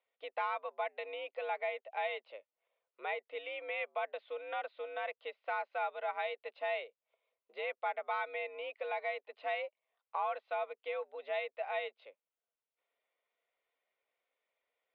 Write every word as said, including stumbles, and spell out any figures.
किताब बड्ड नीक लगैत अछि। मैथिलीमे बड्ड सुन्नर सुन्नर खिस्सा सब रहैत छै जे पढ़बामे नीक लगैत छै आओर सब केओ बुझैत अछि।